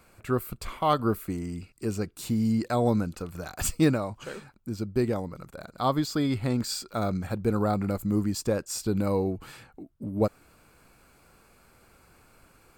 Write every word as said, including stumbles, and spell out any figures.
Photography is a key element of that, you know, sure. is a big element of that. Obviously, Hanks um, had been around enough movie sets to know what